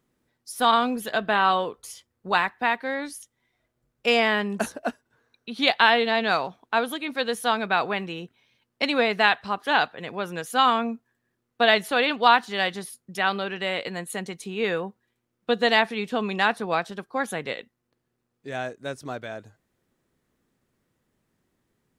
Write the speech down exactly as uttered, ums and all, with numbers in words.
songs about whack packers. And yeah, I, I know. I was looking for this song about Wendy. Anyway, that popped up and it wasn't a song, but I, so I didn't watch it. I just downloaded it and then sent it to you. But then after you told me not to watch it, of course I did. Yeah, that's my bad.